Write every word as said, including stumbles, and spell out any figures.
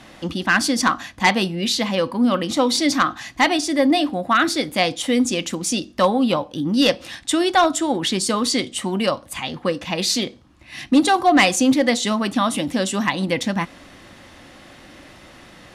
因批发市场、台北鱼市还有公有零售市场，台北市的内湖花市在春节除夕都有营业，初一到初五是休市，初六才会开市。民众购买新车的时候会挑选特殊含义的车牌。